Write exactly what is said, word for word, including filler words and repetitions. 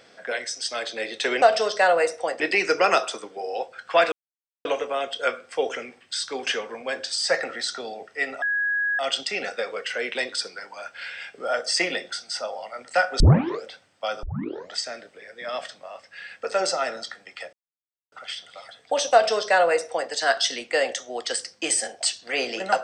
going since nineteen eighty-two. About George Galloway's point. Indeed, the run-up to the war, quite a lot of our uh, Falkland school children went to secondary school in Argentina. There were trade links and there were uh, sea links and so on, and that was good by the war, understandably, in the aftermath. But those islands can be kept. Question about it. What about George Galloway's point that actually going to war just isn't really a